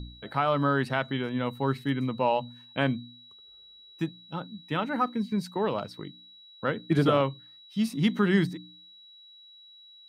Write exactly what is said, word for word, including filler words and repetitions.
Kyler Murray's happy to, you know, force feed him the ball. And did uh, DeAndre Hopkins didn't score last week, right? He did so not. he's he produced